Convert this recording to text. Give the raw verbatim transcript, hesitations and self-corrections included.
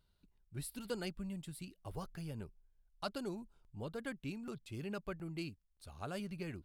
విస్తృత నైపుణ్యం చూసి అవాక్కయ్యాను. అతను మొదట టీంలో చేరినప్పటి నుండి చాలా ఎదిగాడు.